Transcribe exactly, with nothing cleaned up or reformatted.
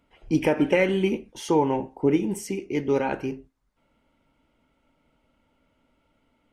I capitelli sono corinzi e dorati.